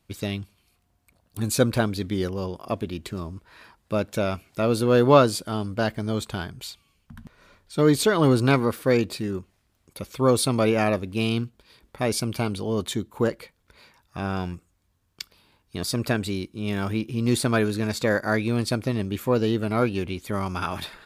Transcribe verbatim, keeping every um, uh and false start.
everything. And sometimes he'd be a little uppity to him. But uh, that was the way it was um, back in those times. So he certainly was never afraid to to throw somebody out of a game. Probably sometimes a little too quick. Um, you know, sometimes he, you know, he, he knew somebody was going to start arguing something, and before they even argued, he'd throw them out.